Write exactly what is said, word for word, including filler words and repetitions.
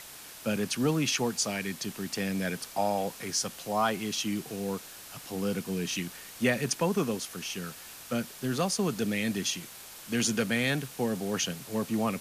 But it's really short-sighted to pretend that it's all a supply issue or a political issue. Yeah, it's both of those for sure, but there's also a demand issue. There's a demand for abortion, or if you want to